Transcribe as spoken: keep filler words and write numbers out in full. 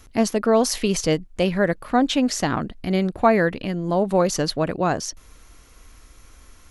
As the girls feasted, they heard a crunching sound and inquired in low voices what it was.